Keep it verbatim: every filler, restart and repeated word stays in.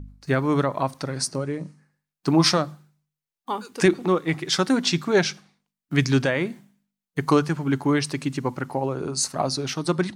то я б вибрав автора історії. Тому що ти, ну, що ти очікуєш від людей, і коли ти публікуєш такі типу, приколи з фразою, що заберіть